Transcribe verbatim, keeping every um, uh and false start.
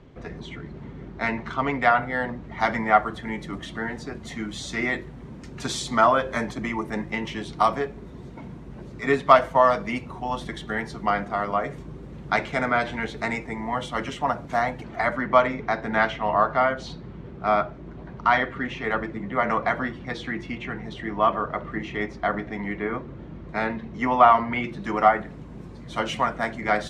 to history. And coming down here and having the opportunity to experience it, to see it, to smell it, and to be within inches of it, it is by far the coolest experience of my entire life. I can't imagine there's anything more, so I just want to thank everybody at the National Archives. Uh, I appreciate everything you do. I know every history teacher and history lover appreciates everything you do, and you allow me to do what I do. So I just want to thank you guys